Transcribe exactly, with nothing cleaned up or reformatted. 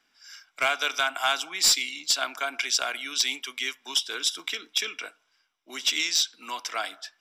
rather than as we see some countries are using to give boosters to kill children, which is not right.